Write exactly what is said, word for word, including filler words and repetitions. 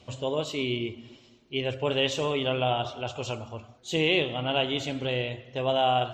todos y, y después de eso irán las, las cosas mejor. Sí, ganar allí siempre te va a dar